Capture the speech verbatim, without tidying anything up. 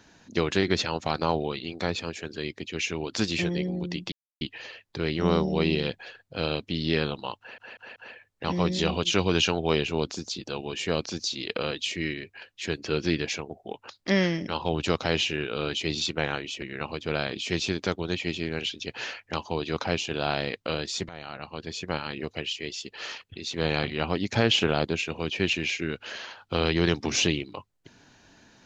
有这个想法，那我应该想选择一个就是我自己选的一个目的嗯地。对，因为我嗯也呃毕业了嘛，然后之后嗯之后的生活也是我自己的，我需要自己呃去选择自己的生活，嗯然后我就开始呃学习西班牙语学语，然后就来学习，在国内学习一段时间，然后我就开始来呃西班牙，然后在西班牙又开始学习学西班牙语，然后一开始来的时候确实是呃有点不适应嘛。